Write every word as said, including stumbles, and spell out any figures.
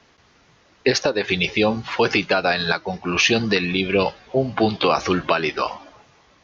Esta definición fue citada en la conclusión del libro "Un punto azul pálido".